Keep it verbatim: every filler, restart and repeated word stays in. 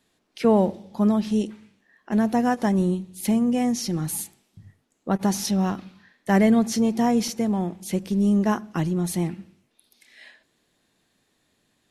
今日この日、あなた方に宣言します。私は誰の血に対しても責任がありません。